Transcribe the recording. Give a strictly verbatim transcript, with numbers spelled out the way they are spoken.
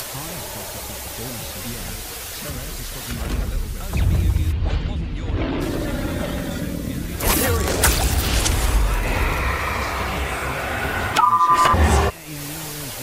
Hi, performance. Yeah. So I was talking about it a little bit. Oh, so you, you, it wasn't your